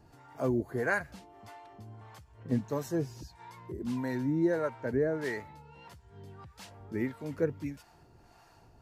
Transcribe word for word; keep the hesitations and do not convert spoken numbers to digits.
agujerar. Entonces me di a la tarea de, de ir con carpintería